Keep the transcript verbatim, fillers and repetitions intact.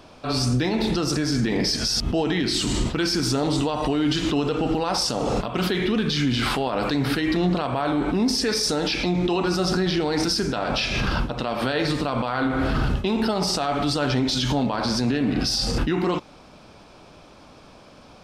dentro das residências. Por isso, precisamos do apoio de toda a população. A Prefeitura de Juiz de Fora tem feito um trabalho incessante em todas as regiões da cidade, através do trabalho incansável dos agentes de combate às endemias. E o programa